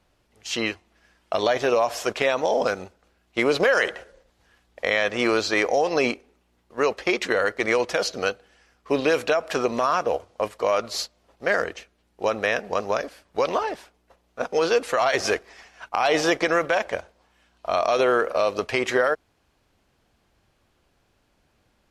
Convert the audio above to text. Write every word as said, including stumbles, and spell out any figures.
she alighted off the camel, and he was married. And he was the only real patriarch in the Old Testament who lived up to the model of God's marriage. One man, one wife, one life. That was it for Isaac. Isaac and Rebekah. Uh, other of the patriarchs